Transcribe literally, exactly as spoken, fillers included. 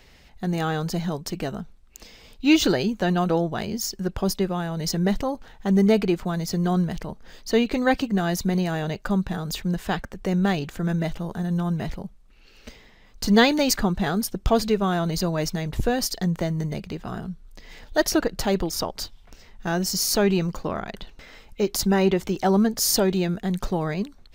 and the ions are held together. Usually, though not always, the positive ion is a metal and the negative one is a non-metal, so you can recognize many ionic compounds from the fact that they're made from a metal and a non-metal. To name these compounds, the positive ion is always named first and then the negative ion. Let's look at table salt. Uh, this is sodium chloride. It's made of the elements sodium and chlorine.